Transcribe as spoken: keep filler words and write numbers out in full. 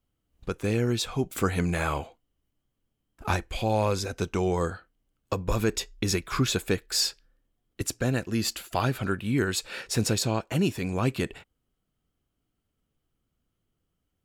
But there is hope for him now. I pause at the door. Above it is a crucifix. It's been at least five hundred years since I saw anything like it,